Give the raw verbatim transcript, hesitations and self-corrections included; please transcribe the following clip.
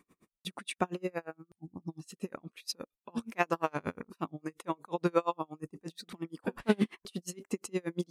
Du coup, tu parlais, euh, non, c'était en plus euh, hors cadre, enfin, euh, on était encore dehors, on n'était pas du tout dans les micros. Tu disais que tu étais euh, militante